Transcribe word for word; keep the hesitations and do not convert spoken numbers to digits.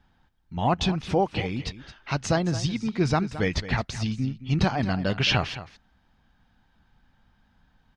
Morten Fourcade hat seine sieben Gesamtweltcup-Siegen hintereinander geschafft.